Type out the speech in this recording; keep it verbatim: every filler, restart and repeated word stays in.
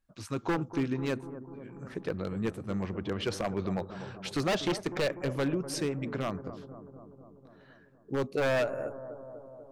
знаком ты или нет, хотя, наверное, нет, это, может быть, я вообще сам выдумал, что, знаешь, есть такая эволюция мигрантов. Вот